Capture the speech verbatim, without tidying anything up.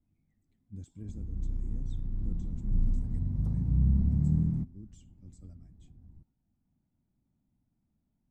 Després de dotze dies, tots els membres d'aquest moviment van ser detinguts pels alemanys.